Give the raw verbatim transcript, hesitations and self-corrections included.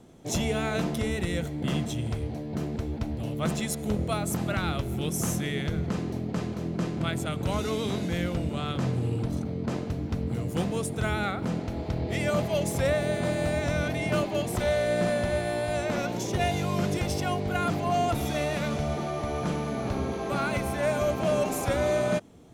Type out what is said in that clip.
Dia querer pedir novas desculpas pra você, mas agora o meu amor eu vou mostrar, e eu vou ser, e eu vou ser cheio de chão pra você, mas eu vou ser